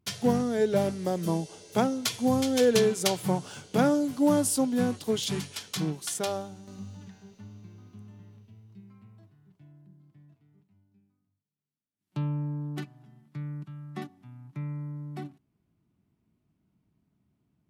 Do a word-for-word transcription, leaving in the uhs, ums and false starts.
Pingouin et la maman, Pingouin et les enfants, Pingouins sont bien trop chics pour ça.